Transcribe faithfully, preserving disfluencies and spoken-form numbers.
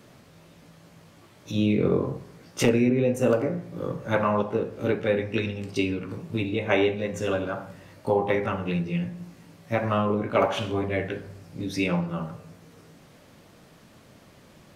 ഈ ചെറിയ ചെറിയ ലെൻസുകളൊക്കെ എറണാകുളത്ത് റിപ്പയറിങ് ക്ലീനിങ് ചെയ്ത് കൊടുക്കും. വലിയ ഹൈ എൻഡ് ലെൻസുകളെല്ലാം കോട്ടയത്താണ് ക്ലീൻ ചെയ്യുന്നത്. എറണാകുളം ഒരു കളക്ഷൻ പോയിൻ്റായിട്ട് യൂസ് ചെയ്യാവുന്നതാണ്.